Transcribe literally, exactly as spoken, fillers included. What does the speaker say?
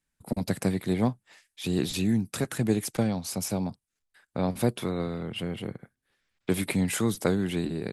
contact avec les gens, j'ai, j'ai eu une très très belle expérience, sincèrement. Euh, en fait, euh, je, je- j'ai vu qu'une chose, t'as vu, j'ai,